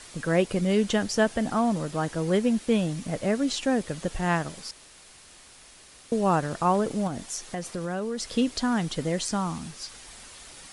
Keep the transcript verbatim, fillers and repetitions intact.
The great canoe jumps up and onward like a living thing at every stroke of the paddles. Water all at once, as the rowers keep time to their songs.